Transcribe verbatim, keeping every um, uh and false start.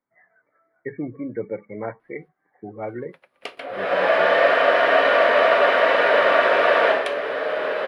Es un quinto personaje jugable.